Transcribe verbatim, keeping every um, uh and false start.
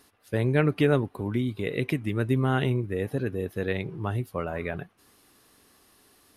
ފެންގަނޑު ކިލަން ކުޑީގެ އެކި ދިމަދިމާއިން ދޭތެރެ ދޭތެރެއިން މަހި ފޮޅައިގަނެ